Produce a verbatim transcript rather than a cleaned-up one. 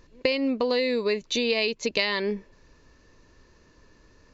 Bin Blue with G eight again.